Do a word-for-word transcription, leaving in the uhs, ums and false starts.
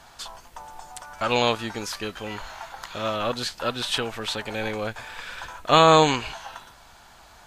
I don't know if you can skip them. Uh, I'll just I'll just chill for a second anyway. Um,